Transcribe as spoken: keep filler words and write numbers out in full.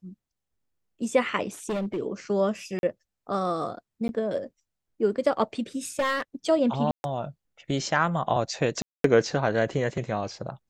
一些海鲜，比如说是呃那个有一个叫哦皮皮虾，椒盐皮皮哦皮皮虾嘛，哦，这这个吃好像听着挺挺好吃的。